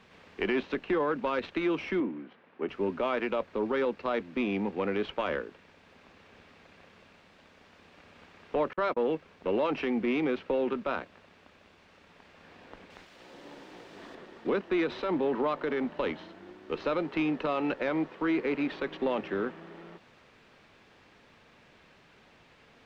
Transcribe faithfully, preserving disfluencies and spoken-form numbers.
It is secured by steel shoes, which will guide it up the rail-type beam when it is fired. For travel, the launching beam is folded back. With the assembled rocket in place, the seventeen ton M three eighty-six launcher